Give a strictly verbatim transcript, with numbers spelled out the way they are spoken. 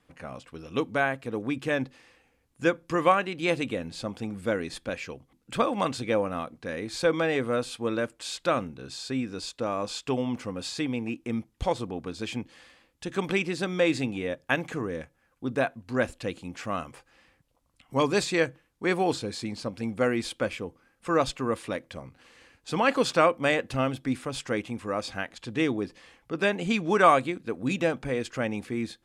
podcast with a look back at a weekend that provided yet again something very special. Twelve months ago on Ark Day, so many of us were left stunned as Sea the Star stormed from a seemingly impossible position to complete his amazing year and career with that breathtaking triumph. Well, this year we have also seen something very special for us to reflect on. Sir Michael Stoute may at times be frustrating for us hacks to deal with, but then he would argue that we don't pay his training fees